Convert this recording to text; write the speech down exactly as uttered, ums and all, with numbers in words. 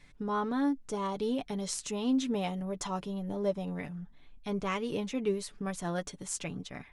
Mama, Daddy, and a strange man were talking in the living room, and Daddy introduced Marcella to the stranger.